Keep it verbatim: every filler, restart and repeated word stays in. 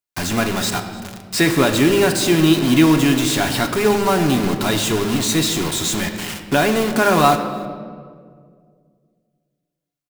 始まりました。政府はじゅうにがつ中に医療従事者ひゃくよんまんにんを対象に接種を進め、来年からは